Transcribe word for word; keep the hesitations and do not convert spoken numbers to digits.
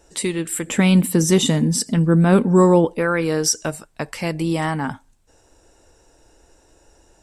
instituted for trained physicians in remote rural areas of Acadiana.